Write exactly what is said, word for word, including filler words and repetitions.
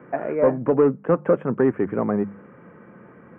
Uh, yeah. But, but we'll t- touch on it briefly if you don't mind.